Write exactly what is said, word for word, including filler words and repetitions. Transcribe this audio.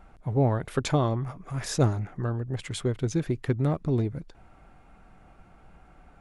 "A warrant for Tom, my son," murmured Mister Swift, as if he could not believe it.